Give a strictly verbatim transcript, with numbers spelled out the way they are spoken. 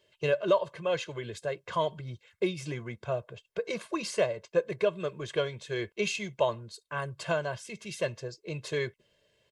You know, a lot of commercial real estate can't be easily repurposed. But if we said that the government was going to issue bonds and turn our city centres into